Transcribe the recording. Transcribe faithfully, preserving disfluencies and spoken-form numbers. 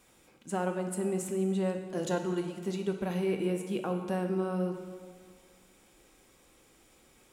Zároveň si myslím, že řadu lidí, kteří do Prahy jezdí autem,